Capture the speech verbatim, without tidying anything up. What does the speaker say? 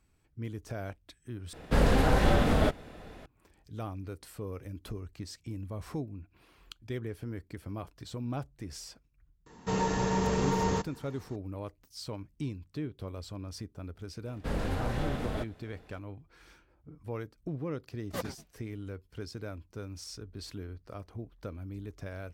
militärt ur landet för en turkisk invasion. Det blev för mycket för Mattis. Och Mattis har fått en tradition av att som inte uttalar sådana sittande presidenter. Han har gått ut i veckan och varit oerhört kritisk till presidentens beslut att hota med militär